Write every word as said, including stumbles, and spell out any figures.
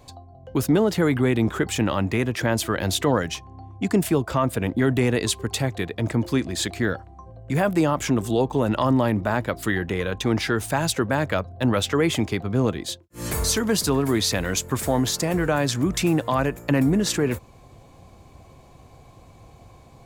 With military-grade encryption on data transfer and storage, you can feel confident your data is protected and completely secure. You have the option of local and online backup for your data to ensure faster backup and restoration capabilities. Service delivery centers perform standardized routine audit and administrative